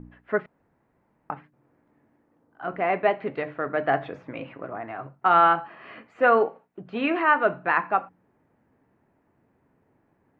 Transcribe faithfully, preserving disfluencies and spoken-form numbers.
For okay, I beg to differ, but that's just me. What do I know? Uh, so do you have a backup